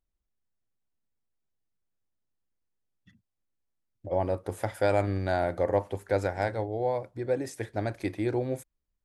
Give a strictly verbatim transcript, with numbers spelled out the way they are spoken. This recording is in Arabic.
هو انا التفاح فعلا جربته في كذا حاجة، وهو بيبقى ليه استخدامات كتير ومفيد.